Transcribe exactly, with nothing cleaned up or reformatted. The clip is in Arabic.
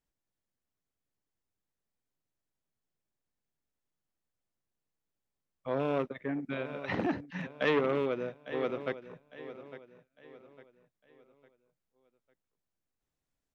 اه ده كان ايوه هو ده هو ده فاكره.